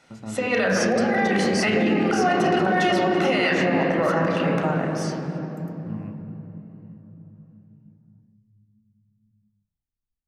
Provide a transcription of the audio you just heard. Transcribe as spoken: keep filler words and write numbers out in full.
Say it every word, and you can go into the furnace with him. Factory products.